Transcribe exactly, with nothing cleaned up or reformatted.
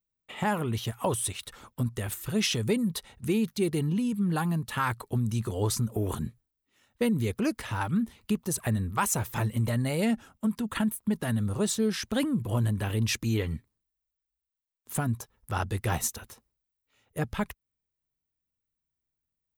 Herrliche Aussicht, und der frische Wind weht dir den lieben langen Tag um die großen Ohren. Wenn wir Glück haben, gibt es einen Wasserfall in der Nähe und du kannst mit deinem Rüssel Springbrunnen darin spielen.« Fant war begeistert. Er packte